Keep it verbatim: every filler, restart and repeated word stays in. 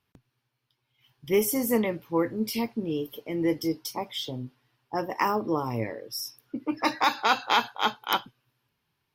This is an important technique in the detection of outliers.